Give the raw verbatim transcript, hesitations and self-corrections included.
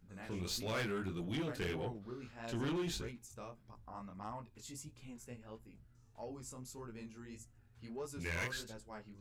from the slider to the wheel table really has to release great it. Stuff on the mound. It's just he can't stay healthy. Always some sort of injuries. He was a starter. That's why he was